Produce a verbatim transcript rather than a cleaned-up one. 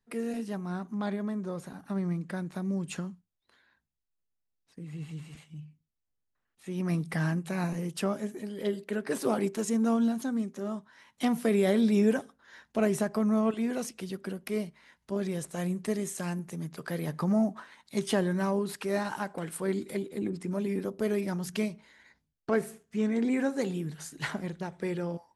que se llama Mario Mendoza. A mí me encanta mucho. Sí, sí, sí, sí, sí. Sí, me encanta. De hecho, es- él, él creo que estuvo ahorita haciendo un lanzamiento en Feria del Libro. Por ahí sacó un nuevo libro, así que yo creo que podría estar interesante. Me tocaría como echarle una búsqueda a cuál fue el, el- el último libro, pero digamos que, pues, tiene libros de libros, la verdad, pero